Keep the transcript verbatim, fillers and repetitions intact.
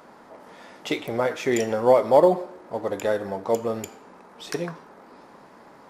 Check and make sure you're in the right model. I've got to go to my Goblin setting.